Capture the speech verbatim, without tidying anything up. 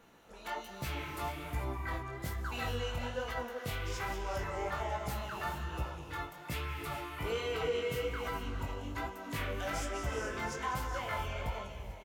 Feeling low, so unhappy. Yeah, as the girls out there.